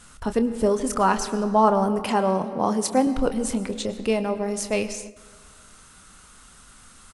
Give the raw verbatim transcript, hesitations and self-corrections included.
Puffin filled his glass from the bottle and the kettle, while his friend put his handkerchief again over his face.